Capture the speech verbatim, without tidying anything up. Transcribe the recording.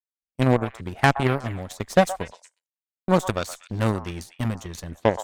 in order to be happier and more successful. Most of us know these images and false